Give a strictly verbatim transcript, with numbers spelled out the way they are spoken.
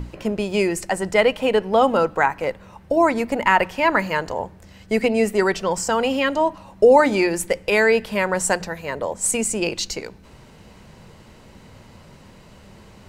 It can be used as a dedicated low mode bracket, or you can add a camera handle. You can use the original Sony handle or use the Arri Camera Center handle, C C H two.